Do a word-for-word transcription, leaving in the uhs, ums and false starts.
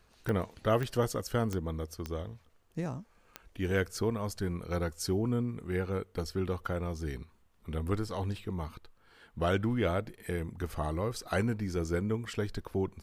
Genau. Darf ich was als Fernsehmann dazu sagen? Ja. Die Reaktion aus den Redaktionen wäre, das will doch keiner sehen. Und dann wird es auch nicht gemacht. Weil du ja äh, Gefahr läufst, eine dieser Sendungen schlechte Quoten